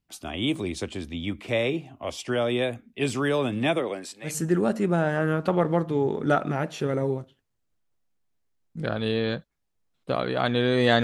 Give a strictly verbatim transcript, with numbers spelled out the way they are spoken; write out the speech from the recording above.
naively, such as the U K, Australia, Israel, and Netherlands. بس دلوقتي بقى يعني يعتبر برضو لا ما عادش ولا هو يعني يعني يعني